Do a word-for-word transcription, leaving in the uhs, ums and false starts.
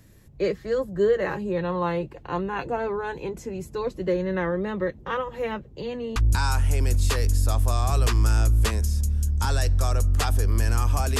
it feels good out here. And I'm like, I'm not going to run into these stores today. And then I remembered, I don't have any. I'll Heyman checks off of all of my events. I like all the profit, man. I hardly